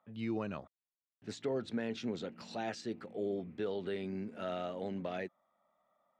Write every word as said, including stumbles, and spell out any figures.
U N O. The Storrs Mansion was a classic old building uh, owned by